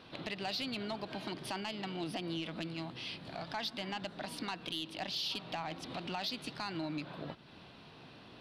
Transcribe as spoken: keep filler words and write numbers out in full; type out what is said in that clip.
Предложений много по функциональному зонированию. Каждое надо просмотреть, рассчитать, подложить экономику.